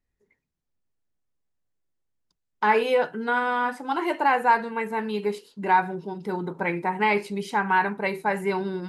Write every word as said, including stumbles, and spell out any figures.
Aí, na semana retrasada, umas amigas que gravam conteúdo pra internet me chamaram pra ir fazer um-